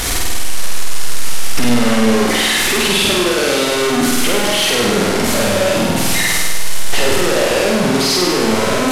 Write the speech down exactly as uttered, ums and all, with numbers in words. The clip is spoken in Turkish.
Peki şimdi dört soru tabi Mısır'ın